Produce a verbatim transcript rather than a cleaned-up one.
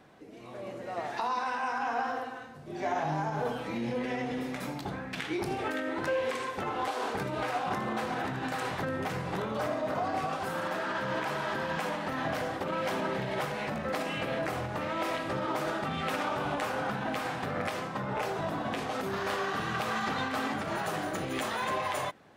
I got a feeling.